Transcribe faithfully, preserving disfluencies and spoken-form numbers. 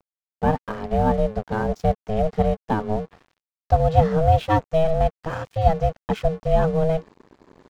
पर आगे वाली दुकान से तेल खरीदता हूँ तो मुझे हमेशा तेल में काफ़ी अधिक अशुद्धियाँ होने